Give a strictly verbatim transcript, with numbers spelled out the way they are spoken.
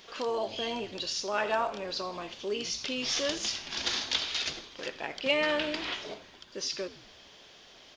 cool thing. You can just slide out, and there's all my fleece pieces. Put it back in. This goes